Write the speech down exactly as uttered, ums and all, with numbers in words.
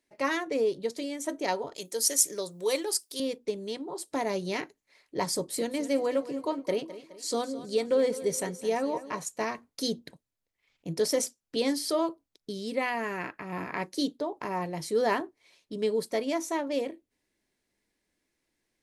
Acá de, yo estoy en Santiago, entonces los vuelos que tenemos para allá, las opciones de vuelo que encontré son yendo desde Santiago hasta Quito. Entonces pienso ir a, a- a Quito, a la ciudad, y me gustaría saber